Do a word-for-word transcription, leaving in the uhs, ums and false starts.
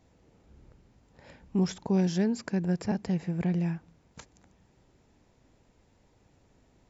мужское женское двадцатое февраля